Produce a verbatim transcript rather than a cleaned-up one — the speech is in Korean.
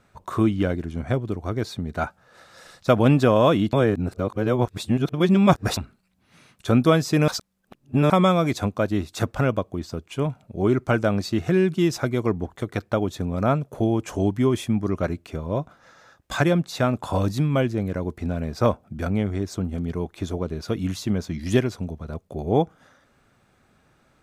그 이야기를 좀 해보도록 하겠습니다. 자, 먼저 이 전두환 씨는 사망하기 전까지 재판을 받고 있었죠. 오일팔 당시 헬기 사격을 목격했다고 증언한 고 조비오 신부를 가리켜 파렴치한 거짓말쟁이라고 비난해서 명예훼손 혐의로 기소가 돼서 일 심에서 유죄를 선고받았고,